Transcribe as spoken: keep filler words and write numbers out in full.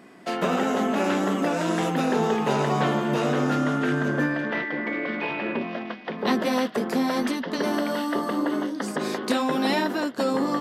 I got the kind of blues, don't ever go